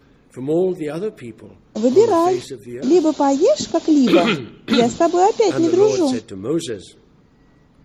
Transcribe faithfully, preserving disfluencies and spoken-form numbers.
Выбирай, либо поешь, как либо, я с тобой опять не дружу.